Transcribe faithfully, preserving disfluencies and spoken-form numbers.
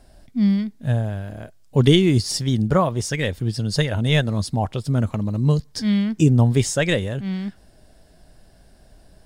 Mm. Eh, och det är ju svinbra vissa grejer, för som du säger, han är en av de smartaste människorna man har mött mm. inom vissa grejer. Mm.